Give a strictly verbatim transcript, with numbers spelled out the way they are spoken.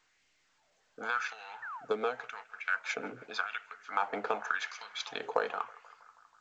Therefore, the Mercator projection is adequate for mapping countries close to the equator.